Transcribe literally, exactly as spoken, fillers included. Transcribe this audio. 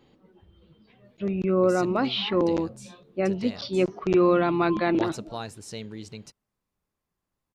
Ruyoramashyo yanzikiye kuyora amagana.